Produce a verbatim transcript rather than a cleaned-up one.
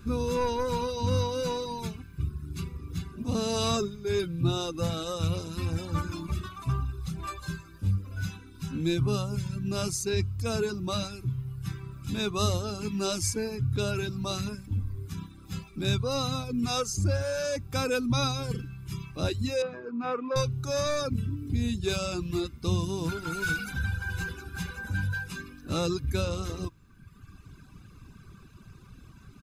no vale nada. Me van a secar el mar, me van a secar el mar, me van a secar el mar, pa' llenarlo con mi llanto. Al cabo